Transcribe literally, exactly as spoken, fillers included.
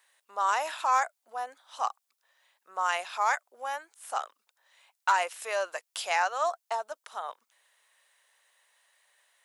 My heart went hum, my heart went thump. I filled the kettle at the pump.